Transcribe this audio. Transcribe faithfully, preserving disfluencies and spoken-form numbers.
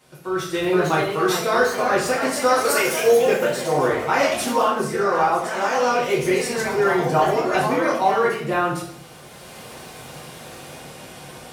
The first inning of my first start, but my second start was a whole different story. I had two on to zero outs, and I allowed a bases clearing double as we were already down to